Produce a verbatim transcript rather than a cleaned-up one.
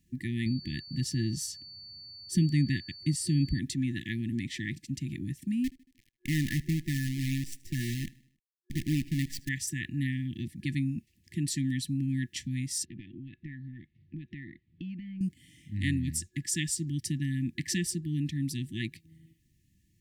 going, but this is something that is so important to me that I want to make sure I can take it with me. And I think there are ways to that we can express that now of giving consumers more choice about what they're what they're eating mm. and what's accessible to them. Accessible in terms of like